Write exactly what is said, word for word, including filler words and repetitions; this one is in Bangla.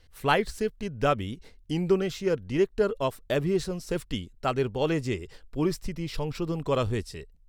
ফ্লাইট সেফটির দাবি, ইন্দোনেশিয়ার ডিরেক্টর অফ এভিয়েশন সেফটি তাদের বলে যে, পরিস্থিতি সংশোধন করা হয়েছে।